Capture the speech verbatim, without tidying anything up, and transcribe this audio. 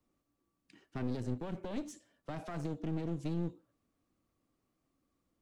famílias importantes, vai fazer o primeiro vinho